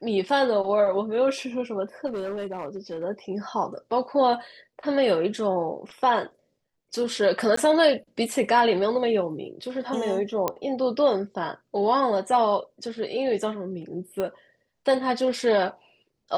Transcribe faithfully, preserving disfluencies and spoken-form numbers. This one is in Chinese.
米饭的味儿，我没有吃出什么特别的味道，我就觉得挺好的。包括他们有一种饭，就是可能相对比起咖喱没有那么有名，就是他们有一嗯种印度炖饭，我忘了叫，就是英语叫什么名字，但它就是，